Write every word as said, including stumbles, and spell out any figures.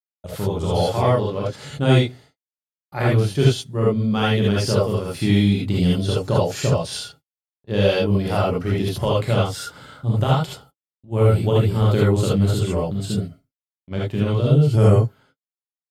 food was all horrible advice. Now, I was just reminding myself of a few names of golf shots uh, when we had a previous podcast, and that where what he had there was a Missus Robinson. Mike, do you know what that is? No.